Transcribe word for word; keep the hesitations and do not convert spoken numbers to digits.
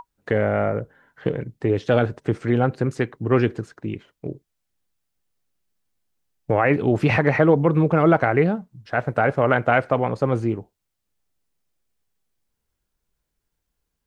آه، خ- تشتغل في فريلانس، تمسك بروجكتس كتير و- وعايز وفي حاجه حلوه برضه ممكن اقول لك عليها، مش عارف انت عارفها ولا لا. انت عارف طبعا اسامه زيرو.